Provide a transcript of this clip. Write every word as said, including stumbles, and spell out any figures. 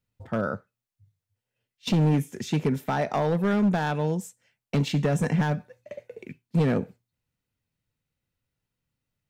her. She needs, she can fight all of her own battles, and she doesn't have, you know,